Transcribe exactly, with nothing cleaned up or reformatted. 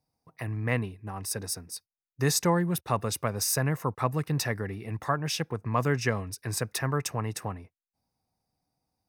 and many non-citizens. This story was published by the Center for Public Integrity in partnership with Mother Jones in September twenty twenty.